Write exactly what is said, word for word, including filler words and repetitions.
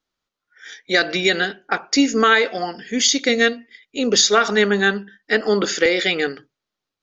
Hja diene aktyf mei oan hússikingen, ynbeslachnimmingen en ûnderfregingen.